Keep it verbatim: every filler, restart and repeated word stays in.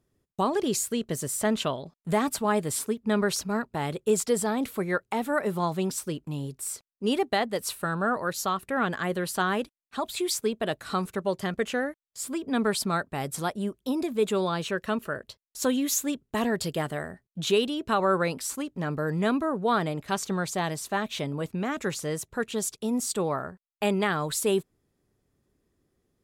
Quality sleep is essential. That's why the Sleep Number Smart Bed is designed for your ever-evolving sleep needs. Need a bed that's firmer or softer on either side? Helps you sleep at a comfortable temperature? Sleep Number Smart Beds let you individualize your comfort, so you sleep better together. J D Power ranks Sleep Number number one in customer satisfaction with mattresses purchased in-store. And now save